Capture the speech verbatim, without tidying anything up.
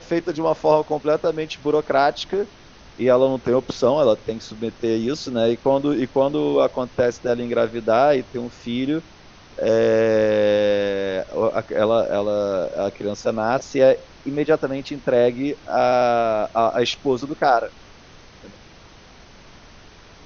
feita de uma forma completamente burocrática e ela não tem opção, ela tem que submeter isso, né? E quando, e quando acontece dela engravidar e ter um filho, é, ela, ela, a criança nasce e é imediatamente entregue à, à, à esposa do cara.